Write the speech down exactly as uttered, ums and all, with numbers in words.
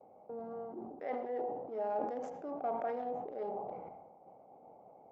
Mm, and the, yeah, there's two papayas and